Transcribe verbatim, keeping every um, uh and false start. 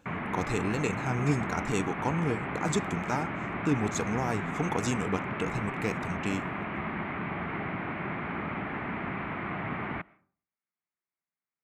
Có thể lên đến hàng nghìn cá thể của con người đã giúp chúng ta từ một giống loài không có gì nổi bật trở thành một kẻ thống trị.